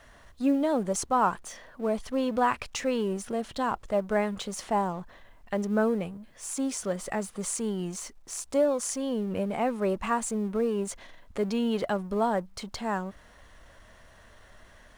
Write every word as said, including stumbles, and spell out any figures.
You know the spot where three black trees Lift up their branches fell, and moaning, ceaseless as the seas, Still seem in every passing breeze The deed of blood to tell.